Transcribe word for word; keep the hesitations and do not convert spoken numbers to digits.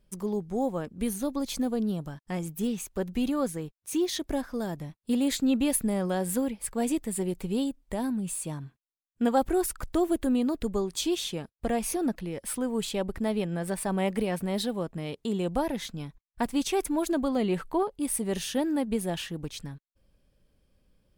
с голубого, безоблачного неба, а здесь, под березой, тише прохлада, и лишь небесная лазурь сквозит из-за ветвей там и сям. На вопрос, кто в эту минуту был чище, поросенок ли, слывущий обыкновенно за самое грязное животное, или барышня, отвечать можно было легко и совершенно безошибочно.